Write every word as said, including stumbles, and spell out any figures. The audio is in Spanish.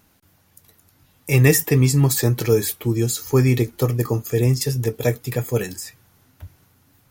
En este mismo centro de estudios fue director de conferencias de práctica forense.